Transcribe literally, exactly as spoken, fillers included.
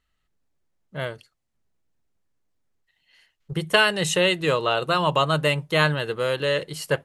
Evet. Bir tane şey diyorlardı ama bana denk gelmedi. Böyle işte